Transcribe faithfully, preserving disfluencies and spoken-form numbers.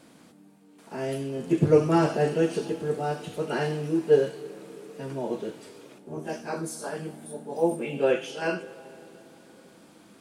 ein Diplomat, ein deutscher Diplomat von einem Jude ermordet. Und da kam es zu einem Pogrom in Deutschland.